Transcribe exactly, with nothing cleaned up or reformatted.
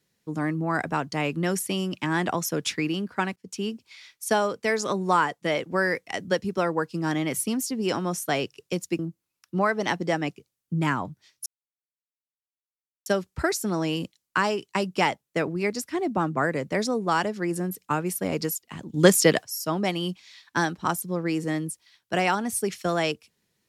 learn more about diagnosing and also treating chronic fatigue. So there's a lot that we're that people are working on, and it seems to be almost like it's being more of an epidemic now. So personally, I I get that we are just kind of bombarded. There's a lot of reasons. Obviously, I just listed so many um, possible reasons, but I honestly feel like